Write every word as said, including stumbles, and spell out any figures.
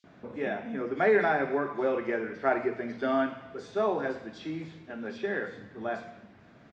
Yeah, you know, the mayor and I have worked well together to try to get things done, but so has the chief and the sheriff the last